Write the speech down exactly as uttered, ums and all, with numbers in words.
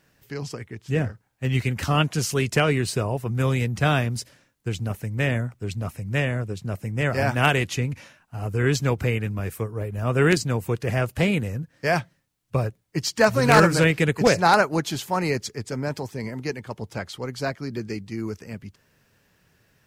feels like it's yeah. there. And you can consciously tell yourself a million times, there's nothing there, there's nothing there, there's nothing there. Yeah. I'm not itching. Uh, there is no pain in my foot right now. There is no foot to have pain in. Yeah. But it's definitely not a, ain't gonna quit. It's not a, which is funny. It's, it's a mental thing. I'm getting a couple texts. What exactly did they do with the amputee?